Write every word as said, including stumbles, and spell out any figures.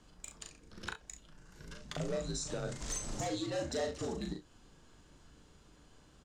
I love this guy. Hey, you know Deadpool?